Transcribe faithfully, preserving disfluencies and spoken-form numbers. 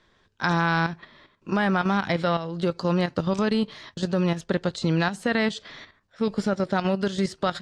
A moja mama, aj veľa ľudí okolo mňa to hovorí, že do mňa s prepáčením nasereš, chvíľku sa to tam udrží, splach,